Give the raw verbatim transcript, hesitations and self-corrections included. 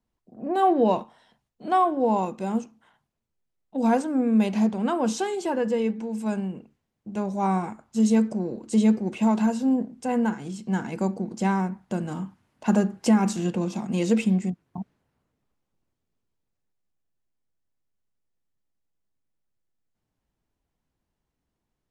那我那我比方说，我还是没太懂。那我剩下的这一部分的话，这些股这些股票，它是在哪一哪一个股价的呢？它的价值是多少？也是平均。